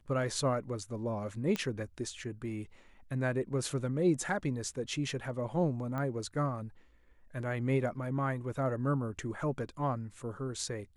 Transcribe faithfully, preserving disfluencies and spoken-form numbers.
But I saw it was the law of nature that this should be, and that it was for the maid's happiness that she should have a home when I was gone, and I made up my mind without a murmur to help it on for her sake.